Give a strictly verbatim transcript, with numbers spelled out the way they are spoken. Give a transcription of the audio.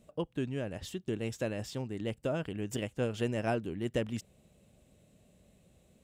obtenu à la suite de l'installation des lecteurs et le directeur général de l'établissement